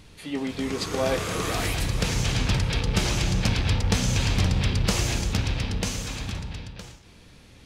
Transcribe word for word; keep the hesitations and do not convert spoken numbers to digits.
we do display.